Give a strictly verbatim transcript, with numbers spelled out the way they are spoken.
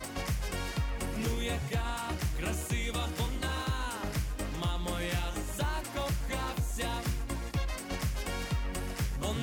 Ну яка красива вона, мамо, я закохався.